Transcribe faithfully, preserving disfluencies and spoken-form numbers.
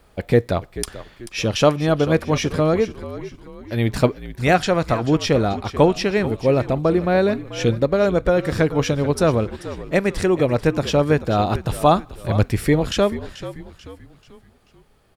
הקטע, שעכשיו נהיה באמת, כמו שהתחלנו להגיד, נהיה עכשיו התרבות של הקואוצ'רים וכל הטמבלים האלה, שנדבר עליהם בפרק אחר כמו שאני רוצה, אבל הם התחילו גם לתת עכשיו את העטפה, הם מטיפים עכשיו,